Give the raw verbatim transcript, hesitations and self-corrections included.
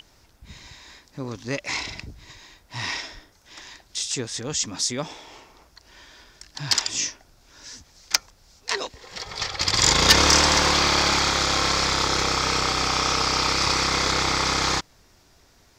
ということで、土寄せをしますよ。